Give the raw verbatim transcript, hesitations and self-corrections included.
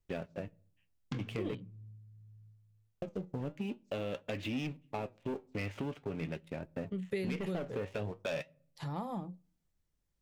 जाता है, ठीक है, लेकिन तो बहुत ही अजीब आपको महसूस होने लग जाता है। मेरे साथ वैसा होता है। हाँ